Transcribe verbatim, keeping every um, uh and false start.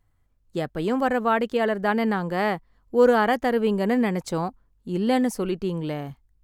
எப்பயும் வர்ற வாடிக்கையாளர் தானே நாங்க, ஒரு அறை தருவீங்கன்னு நெனச்சோம், இல்லன்னு சொல்லிட்டீங்களே.